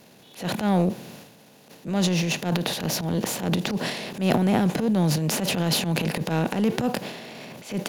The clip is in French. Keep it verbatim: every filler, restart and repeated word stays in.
Certains, moi je ne juge pas de toute façon ça du tout, mais on est un peu dans une saturation quelque part. À l'époque, c'était